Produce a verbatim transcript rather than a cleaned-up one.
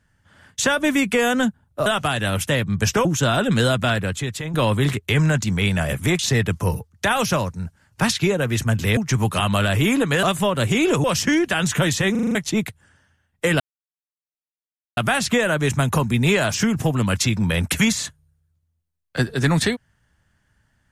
Så vil vi gerne medarbejderstaben bestå, så alle medarbejdere til at tænke over, hvilke emner de mener er vigtigt sætte på dagsordenen. Hvad sker der, hvis man laver studieprogrammer, der hele med opfordrer hele hår syge danskere i sengen-praktik? Eller hvad sker der, hvis man kombinerer asylproblematikken med en quiz? Er, er det nogle ting?